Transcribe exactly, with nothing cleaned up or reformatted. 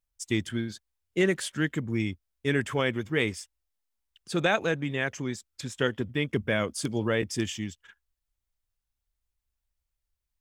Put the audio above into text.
States was inextricably intertwined with race. So that led me naturally to start to think about civil rights issues